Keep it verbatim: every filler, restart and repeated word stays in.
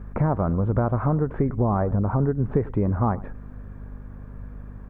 cavern was about one hundred feet wide and one hundred fifty in height.